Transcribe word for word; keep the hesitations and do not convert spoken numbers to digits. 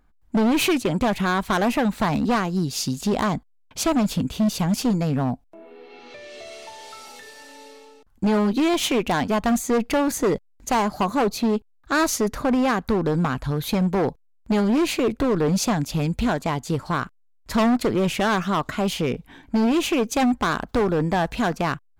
李市警调查法拉盛反亚裔袭击案，下面请听详细内容。纽约市长亚当斯周四在皇后区阿斯托利亚渡轮码头宣布，纽约市渡轮向前票价计划从九月十二号开始，纽约市将把渡轮的票价